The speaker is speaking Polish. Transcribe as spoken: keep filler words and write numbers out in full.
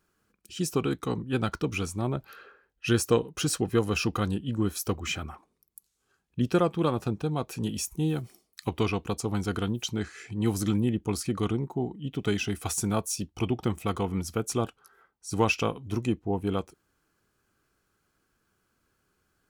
Historykom jednak dobrze znane, że jest to przysłowiowe szukanie igły w stogu siana. Literatura na ten temat nie istnieje, autorzy opracowań zagranicznych nie uwzględnili polskiego rynku i tutejszej fascynacji produktem flagowym z Wetzlar, zwłaszcza w drugiej połowie lat